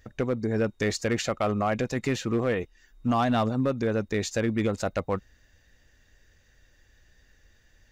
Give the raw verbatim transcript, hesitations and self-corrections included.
October দুই হাজার তেইশ তারিখ সকাল নয়টা থেকে শুরু হয়ে নয় নভেম্বর দুই হাজার তেইশ তারিখ বিকাল চারটা পর্যন্ত।